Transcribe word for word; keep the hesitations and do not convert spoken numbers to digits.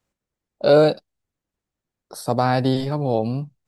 เออสบายดีครับผม